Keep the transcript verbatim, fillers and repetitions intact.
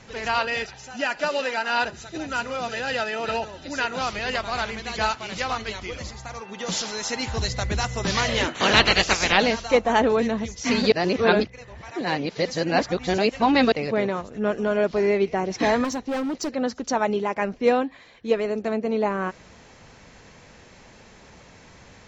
Perales y acabo de ganar una nueva medalla de oro, una nueva medalla paralímpica y ya van veintidós. Estar orgullosos de ser hijo de esta pedazo de maña. Hola, Teresa Perales. ¿Qué tal? Buenas. Sí, yo, Dani bueno. Bueno, no, no lo he podido evitar. Es que además hacía mucho que no escuchaba ni la canción y evidentemente ni la...